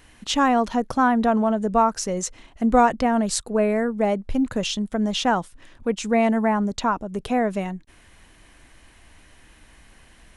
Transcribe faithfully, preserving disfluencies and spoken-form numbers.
The child had climbed on one of the boxes and brought down a square red pincushion from the shelf, which ran around the top of the caravan.